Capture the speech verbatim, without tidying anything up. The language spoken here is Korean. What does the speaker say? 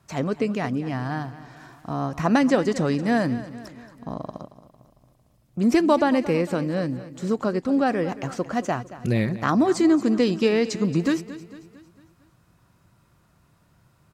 잘못된 게 아니냐. 어, 다만 이제 어제 저희는 어, 민생법안에 대해서는 조속하게 통과를 약속하자. 네. 나머지는 근데 이게 지금 믿을